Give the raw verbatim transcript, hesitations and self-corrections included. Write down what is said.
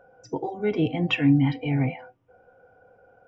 We're already entering that area.